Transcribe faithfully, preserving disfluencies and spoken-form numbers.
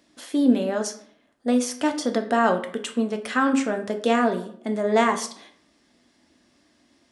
females lay scattered about between the counter and the galley, and the last